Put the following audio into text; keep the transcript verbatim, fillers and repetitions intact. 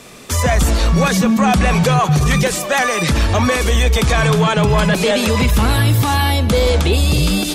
What's your problem, girl? You can spell it, or maybe you can kind of wanna wanna. Baby, you'll be fine, fine, baby.